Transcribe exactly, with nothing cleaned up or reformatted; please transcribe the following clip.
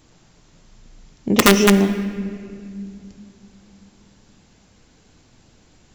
дружина